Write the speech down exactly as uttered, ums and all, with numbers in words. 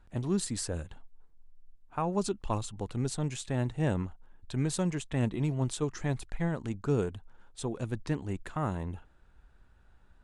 And Lucy said, "How was it possible to misunderstand him, to misunderstand anyone so transparently good, so evidently kind?"